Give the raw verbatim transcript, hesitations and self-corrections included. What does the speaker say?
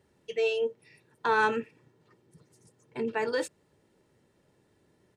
breathing, um, and by listening